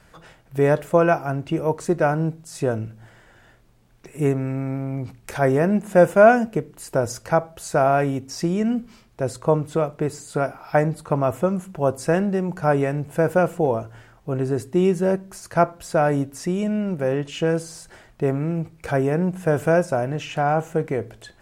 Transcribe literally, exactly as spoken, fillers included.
wertvolle Antioxidantien. Im Cayennepfeffer gibt es das Capsaicin, das kommt zu, bis zu eins Komma fünf Prozent im Cayennepfeffer vor. Und es ist dieses Capsaicin, welches dem Cayennepfeffer seine Schärfe gibt.